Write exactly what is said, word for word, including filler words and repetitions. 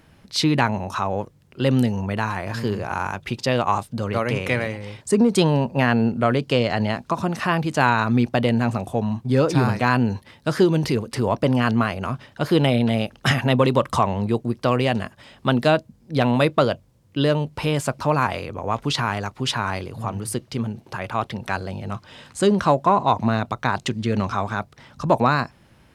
ชื่อดังของเขาเล่มหนึ่งไม่ได้ก็คืออ่า Picture of Dorian Gray ซึ่งจริงๆงาน Dorian Gray อันเนี้ยก็ค่อนข้างที่จะมีประเด็นทางสังคมเยอะอยู่เหมือนกันก็คือมันถือถือว่าเป็นงานใหม่เนาะก็คือในในในบริบทของยุควิกตอเรียนอ่ะมันก็ยังไม่เปิดเรื่องเพศสักเท่าไหร่บอกว่าผู้ชายรักผู้ชายหรือความรู้สึกที่มันถ่ายทอดถึงกันอะไรเงี้ยเนาะซึ่งเขาก็ออกมาประกาศจุดยืนของเขาครับเขาบอกว่า